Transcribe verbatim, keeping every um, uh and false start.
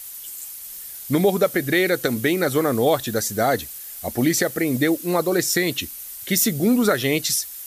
No Morro da Pedreira, também na zona norte da cidade, a polícia apreendeu um adolescente que, segundo os agentes,